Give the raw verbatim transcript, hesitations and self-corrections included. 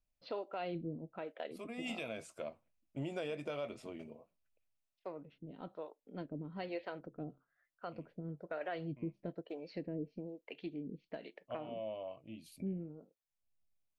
紹介文を書いたりそれいいじゃとか、ないですか。みんなやりたがる、そういうのは。そうですね。あと、なんかまあ俳優さんとか監うん。督さんとか来日しうん。た時に取材しに行って記事にしたりとか、ああ、いいですね。うん。